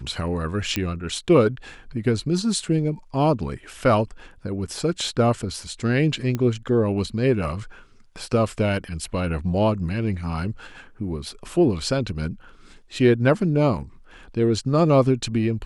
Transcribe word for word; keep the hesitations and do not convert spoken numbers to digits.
However, she understood, because Missus Stringham oddly felt that with such stuff as the strange English girl was made of, stuff that, in spite of Maud Manningham, who was full of sentiment, she had never known, there was none other to be in